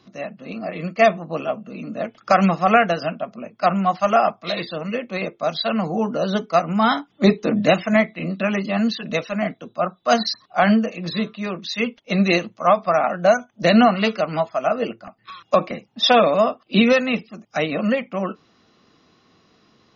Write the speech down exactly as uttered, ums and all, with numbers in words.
they are doing are incapable of doing that, karma phala doesn't apply. Karma phala applies only to a person who does karma with definite intelligence, definite purpose, and executes it in the proper order. Then only karma phala will come. Okay, so even if I only told